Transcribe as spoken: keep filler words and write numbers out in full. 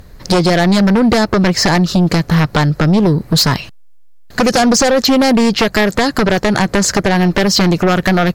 Jajarannya menunda pemeriksaan hingga tahapan pemilu usai. Kedutaan Besar Cina di Jakarta keberatan atas keterangan pers yang dikeluarkan oleh